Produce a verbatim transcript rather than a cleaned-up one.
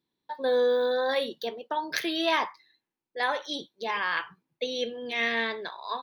เลยแกไม่ต้องเครียดแล้วอีกอย่างทีมงานเนาะ